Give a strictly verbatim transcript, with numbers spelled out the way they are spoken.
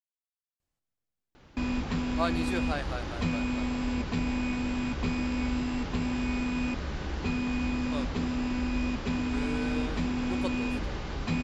あ、にじゅう、はいはいはいはいはい。